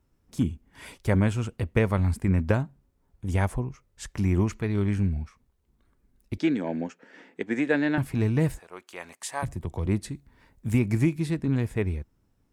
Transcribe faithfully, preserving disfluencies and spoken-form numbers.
Κι και αμέσως επέβαλαν στην ΕΝΤΑ διάφορους σκληρούς περιορισμούς. Εκείνη όμως, επειδή ήταν ένα φιλελεύθερο και ανεξάρτητο κορίτσι, διεκδίκησε την ελευθερία.